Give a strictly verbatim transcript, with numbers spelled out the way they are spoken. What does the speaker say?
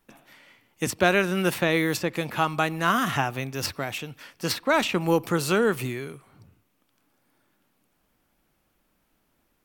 It's better than the failures that can come by not having discretion. Discretion will preserve you.